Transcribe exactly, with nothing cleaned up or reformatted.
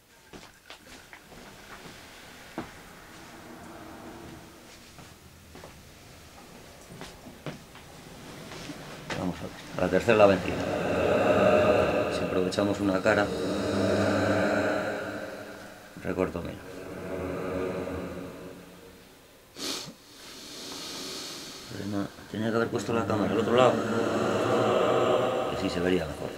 Vamos a la tercera la vencida. Si aprovechamos una cara, recorto menos. Tenía que haber puesto la cámara al otro lado, que sí se vería mejor.